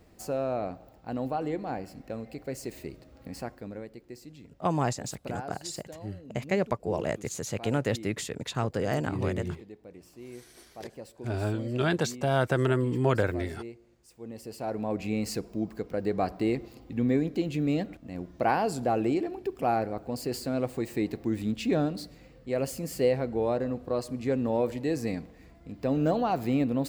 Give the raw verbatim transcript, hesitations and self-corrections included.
a não valer mais. Então, o que vai ser feito? Omaisensakin on päässeet. Ehkä jopa kuolleet itse. Sekin on tietysti yksi syy, miksi hautoja ei enää hoideta. No entäs tämä tämmöinen moderni? Se for necessário uma audiência pública para debater, e no meu entendimento, né, o prazo da lei é muito claro. A concessão ela foi feita por vinte anos e ela se encerra agora no próximo dia nove de dezembro. Então, não havendo, não